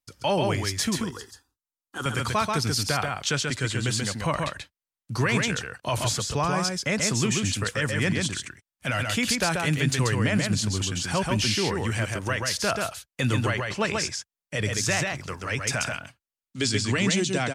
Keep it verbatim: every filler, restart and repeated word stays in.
It's always too late. And that the clock doesn't stop just because you're missing a part. Grainger offers supplies and solutions for every industry. And our Keep Stock Inventory Management Solutions help ensure you have the right stuff in the right place at exactly the right time. Visit Grainger dot com.